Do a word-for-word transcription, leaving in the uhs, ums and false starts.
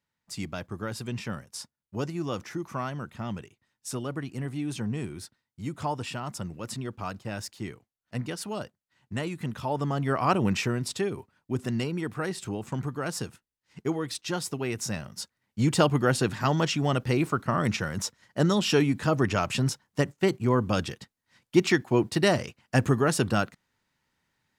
To you by Progressive Insurance. Whether you love true crime or comedy, celebrity interviews or news, you call the shots on what's in your podcast queue. And guess what? Now you can call them on your auto insurance too with the Name Your Price tool from Progressive. It works just the way it sounds. You tell Progressive how much you want to pay for car insurance, and they'll show you coverage options that fit your budget. Get your quote today at progressive dot com.